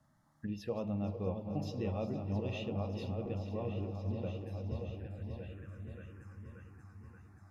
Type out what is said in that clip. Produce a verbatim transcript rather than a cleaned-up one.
lui sera d'un apport considérable et enrichira son répertoire de divac.